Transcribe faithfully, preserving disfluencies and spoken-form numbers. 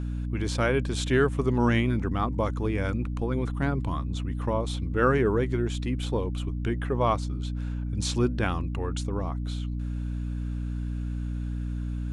We decided to steer for the moraine under Mount Buckley and, pulling with crampons, we crossed some very irregular steep slopes with big crevasses and slid down towards the rocks.